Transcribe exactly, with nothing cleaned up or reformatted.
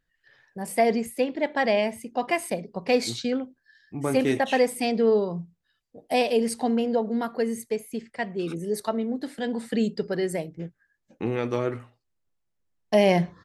Na série sempre aparece, qualquer série, qualquer estilo, Um sempre está banquete. aparecendo é, eles comendo alguma coisa específica deles. Eles comem muito frango frito, por exemplo. Hum, adoro. É.